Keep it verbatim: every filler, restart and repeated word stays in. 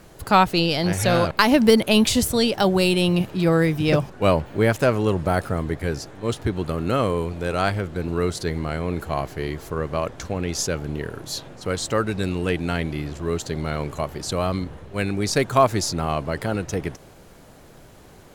coffee, and I so have. I have been anxiously awaiting your review. Well, we have to have a little background because most people don't know that I have been roasting my own coffee for about twenty-seven years. So I started in the late nineties roasting my own coffee. So I'm when we say coffee snob, I kind of take it